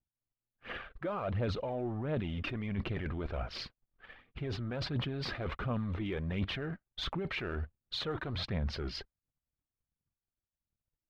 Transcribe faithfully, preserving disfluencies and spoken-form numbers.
God has already communicated with us. His messages have come via nature, scripture, circumstances.